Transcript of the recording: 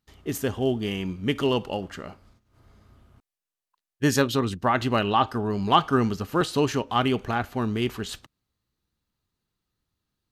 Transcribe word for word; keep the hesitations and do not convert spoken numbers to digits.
It's the whole game. Michelob Ultra. This episode is brought to you by Locker Room. Locker Room is the first social audio platform made for sports.